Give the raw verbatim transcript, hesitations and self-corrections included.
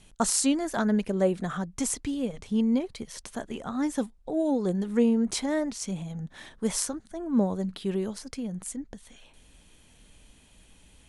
As soon as Anna Mikhaïlovna had disappeared, he noticed that the eyes of all in the room turned to him with something more than curiosity and sympathy.